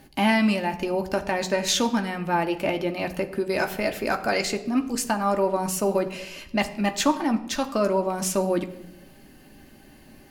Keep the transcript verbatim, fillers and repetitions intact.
elméleti oktatás, de soha nem válik egyenértékűvé a férfiakkal, és itt nem pusztán arról van szó, hogy, mert, mert soha nem csak arról van szó, hogy